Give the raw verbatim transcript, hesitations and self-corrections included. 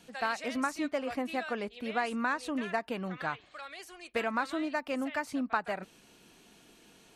Es más inteligencia colectiva y más unidad que nunca, pero más unidad que nunca sin paternalismo.